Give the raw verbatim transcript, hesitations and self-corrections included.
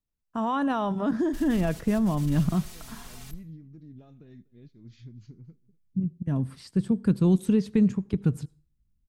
Hala mı? Ya kıyamam ya. Evet, yani bir yıldır İrlanda'ya gitmeye çalışıyordu. Ya of işte çok kötü. O süreç beni çok yıpratır.